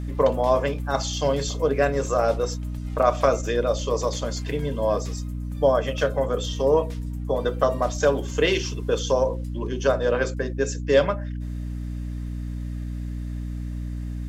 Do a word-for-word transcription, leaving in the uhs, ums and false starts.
e promovem ações organizadas para fazer as suas ações criminosas. Bom, a gente já conversou com o deputado Marcelo Freixo, do pessoal do Rio de Janeiro, a respeito desse tema.